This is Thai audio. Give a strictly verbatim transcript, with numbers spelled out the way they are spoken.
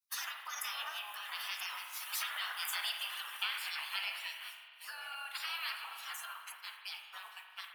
ควรใจเย็นๆก่อนนะคะเดี๋ยวทางเราเนี่ยจะรีบติดต่อได้ค่ะได้ค่ะก็ถ้าของค่าสำหรับการเปลี่ยนเรา